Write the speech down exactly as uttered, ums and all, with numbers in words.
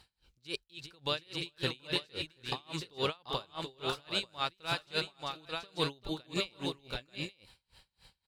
जे इक बरे खरीद आम तौर पर भारी मात्रा च मात्रा रूप कन्ने